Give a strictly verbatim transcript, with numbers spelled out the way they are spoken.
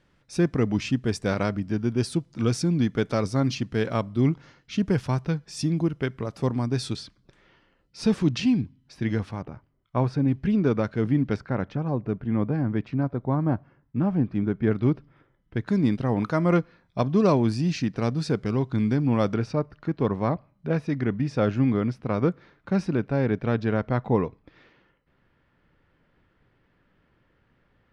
Se prăbuși peste arabii de dedesubt, lăsându-i pe Tarzan și pe Abdul și pe fată singuri pe platforma de sus. "Să fugim!" strigă fata. "Au să ne prindă dacă vin pe scara cealaltă prin odaia învecinată cu a mea. N-avem timp de pierdut." Pe când intrau în cameră, Abdul auzi și traduse pe loc îndemnul adresat câtorva de a se grăbi să ajungă în stradă ca să le taie retragerea pe acolo.